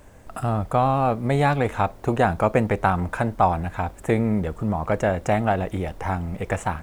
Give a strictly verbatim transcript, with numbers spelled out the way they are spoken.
เอ่อก็ไม่ยากเลยครับทุกอย่างก็เป็นไปตามขั้นตอนนะครับซึ่งเดี๋ยวคุณหมอก็จะแจ้งรายละเอียดทางเอกสาร